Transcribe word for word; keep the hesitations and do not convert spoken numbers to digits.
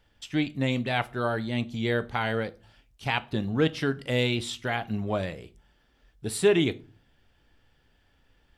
street named after our Yankee air pirate, Captain Richard A. Stratton Way. The city